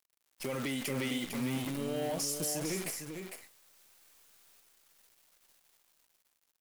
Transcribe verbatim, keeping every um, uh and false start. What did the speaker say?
Do you want to be, do you want to be, do you want to be more specific?